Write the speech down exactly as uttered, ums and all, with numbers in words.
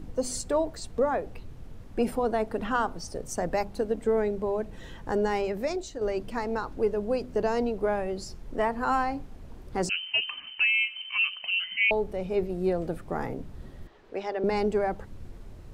The stalks broke before they could harvest it. So back to the drawing board, and they eventually came up with a wheat that only grows that high, has the heavy yield of grain. We had a man do our